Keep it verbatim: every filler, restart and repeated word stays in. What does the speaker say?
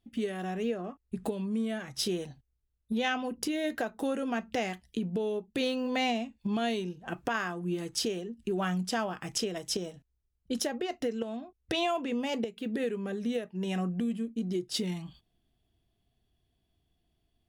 pyeraryo i kom mia acel. Yamo tye ka kodo matek i bor piny me mail apar wiye acel i wang cawa acel acel. I cabiti long piny obi medde ki bedo malyet nino ducu i dye ceng.